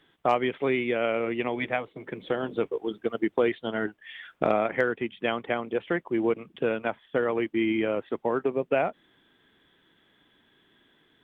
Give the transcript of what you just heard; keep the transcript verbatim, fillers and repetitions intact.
obviously, uh, you know, we'd have some concerns if it was going to be placed in our uh, heritage downtown district. We wouldn't uh, necessarily be uh, supportive of that.